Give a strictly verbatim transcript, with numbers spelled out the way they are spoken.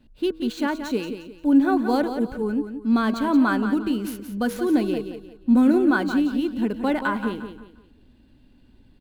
ही पिशाच्चे पुन्हा वर उठून माझ्या मानगुटीस बसू नयेत, म्हणून माझी ही धडपड आहे.